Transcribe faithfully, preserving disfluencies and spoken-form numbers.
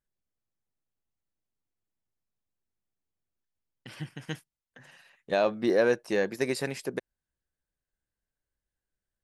Ya bir evet ya. Biz de geçen işte